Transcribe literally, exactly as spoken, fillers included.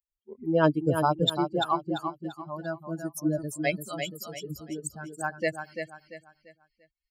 Ja, die Gefahr besteht ja auch, wie auch der Vorsitzende des Rechtsausschusses im Bundestag sagte,